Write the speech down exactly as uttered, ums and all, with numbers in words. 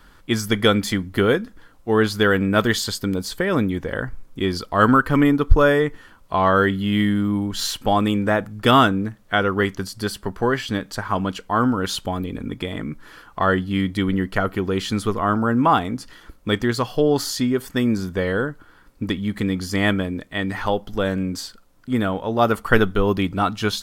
Is the gun too good, or is there another system that's failing you there? Is armor coming into play? Are you spawning that gun at a rate that's disproportionate to how much armor is spawning in the game? Are you doing your calculations with armor in mind? Like, there's a whole sea of things there that you can examine and help lend, you know, a lot of credibility, not just